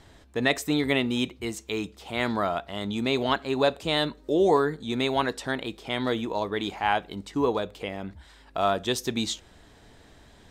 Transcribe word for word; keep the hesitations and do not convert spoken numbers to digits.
The next thing you're gonna need is a camera, and you may want a webcam, or you may wanna turn a camera you already have into a webcam uh, just to be